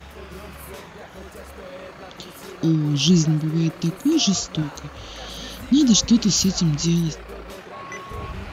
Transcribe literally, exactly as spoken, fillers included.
О, жизнь бывает такой жестокой. Надо что-то с этим делать.